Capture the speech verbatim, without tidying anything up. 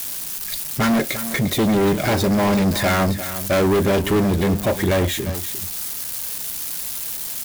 Mannock continued as a mining town, though with a dwindling population.